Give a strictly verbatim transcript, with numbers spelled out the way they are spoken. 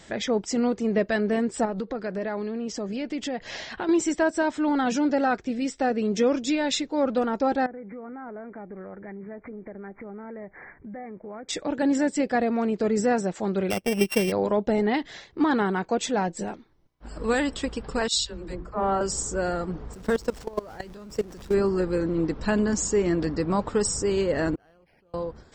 și-a obținut independența după căderea Uniunii Sovietice, am insistat să aflu un ajun de la activista din Georgia și coordonatoarea regională în cadrul organizației internaționale Bankwatch, organizație care monitorizează fondurile publice europene, Manana Kocladze. Very tricky question because, um, first of all, I don't think that we live in independency and the democracy, and I also